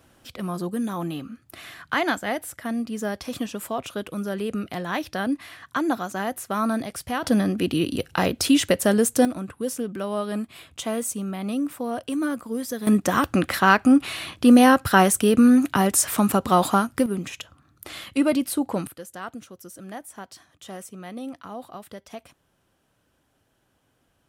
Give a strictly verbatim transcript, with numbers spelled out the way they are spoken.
nicht immer so genau nehmen. Einerseits kann dieser technische Fortschritt unser Leben erleichtern, andererseits warnen Expertinnen wie die I T-Spezialistin und Whistleblowerin Chelsea Manning vor immer größeren Datenkraken, die mehr preisgeben als vom Verbraucher gewünscht. Über die Zukunft des Datenschutzes im Netz hat Chelsea Manning auch auf der Tech